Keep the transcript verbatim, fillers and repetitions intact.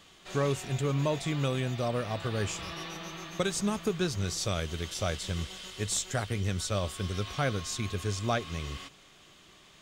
growth into a multi-million dollar operation. But it's not the business side that excites him. It's strapping himself into the pilot seat of his Lightning.